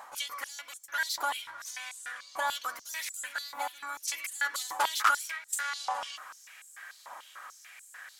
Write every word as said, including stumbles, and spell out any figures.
Детка, работай башкой. Работай башкой. Детка, работай башкой.